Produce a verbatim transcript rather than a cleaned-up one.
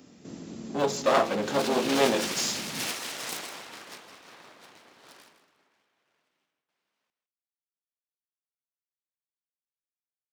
We'll stop in a couple of minutes.